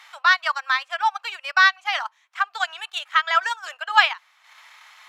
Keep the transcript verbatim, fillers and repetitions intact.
อยู่บ้านเดียวกันไหมเชื้อโรคมันก็อยู่ในบ้านไม่ใช่เหรอทำตัวอย่างนี้ไม่กี่ครั้งแล้วเรื่องอื่นก็ด้วยอ่ะ